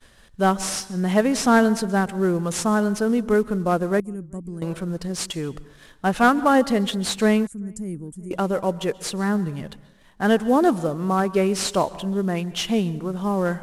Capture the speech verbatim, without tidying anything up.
Thus, in the heavy silence of that room, a silence only broken by the regular bubbling from the test tube, I found my attention straying from the table to the other objects surrounding it, and at one of them my gaze stopped and remained chained with horror.